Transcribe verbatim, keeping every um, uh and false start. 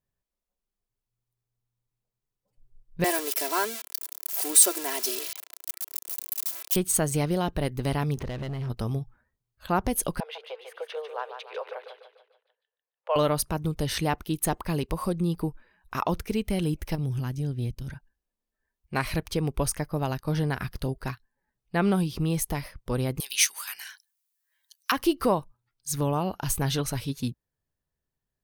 Veronika Van, kúsok nádeje. Keď sa zjavila pred dverami dreveného domu, chlapec okamžite vyskočil z lavičky oproti. Polorozpadnuté šľapky capkali po chodníku a odkryté lítka mu hladil vietor. Na chrbte mu poskakovala kožená aktovka, na mnohých miestach poriadne vyšúchaná. Akiko! Zvolal a snažil sa chytiť.